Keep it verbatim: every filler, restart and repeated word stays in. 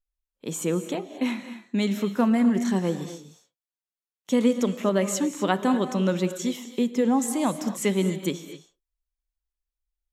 Et c'est ok, mais il faut quand même le travailler. Quel est ton plan d'action pour atteindre ton objectif et te lancer en toute sérénité ?